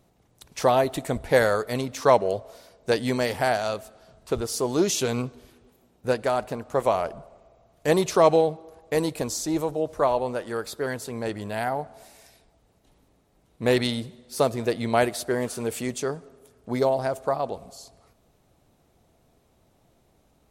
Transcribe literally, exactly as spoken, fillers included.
try to compare any trouble that you may have to the solution that God can provide. Any trouble, any conceivable problem that you're experiencing maybe now, maybe something that you might experience in the future, we all have problems.